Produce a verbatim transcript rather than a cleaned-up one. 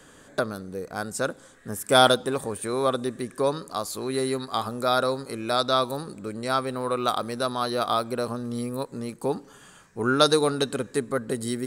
എന്ത് ആൻസർ നിസ്കാരത്തിൽ ഖുശൂ വർദ്ധിപ്പിക്കും, അസൂയയും അഹങ്കാരവും ഇല്ലാതാകും, ദുന്യാവിനോടുള്ള അമിതമായ ആഗ്രഹം നീങ്ങും നീക്കും, ഉള്ളത് കൊണ്ട് തൃപ്തിപ്പെട്ട് ജീവിക്കും.